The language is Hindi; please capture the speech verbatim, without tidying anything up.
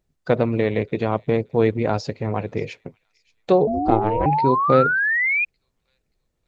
कदम ले ले कि जहाँ पे कोई भी आ सके हमारे देश में। तो गवर्नमेंट के ऊपर